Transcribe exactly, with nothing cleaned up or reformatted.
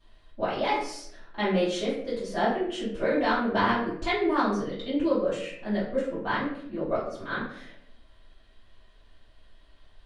Why, yes. I made shift that a servant should throw down a bag with ten pounds in it into a bush, and that bush will bank your brother's man